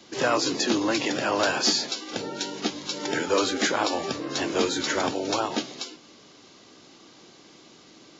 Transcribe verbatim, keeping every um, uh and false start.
two thousand two Lincoln L S. There are those who travel and those who travel well.